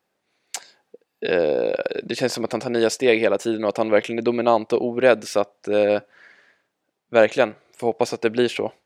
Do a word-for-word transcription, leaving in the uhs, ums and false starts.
eh, det känns som att han tar nya steg hela tiden och att han verkligen är dominant och orädd, så att eh, verkligen får hoppas att det blir så.